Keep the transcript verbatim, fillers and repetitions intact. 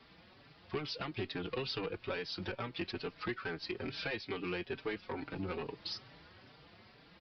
Pulse amplitude also applies to the amplitude of frequency and phase-modulated waveform envelopes.